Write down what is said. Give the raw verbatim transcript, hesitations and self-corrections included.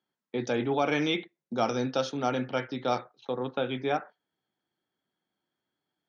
Eta hirugarrenik, gardentasunaren praktika zorrotza egitea.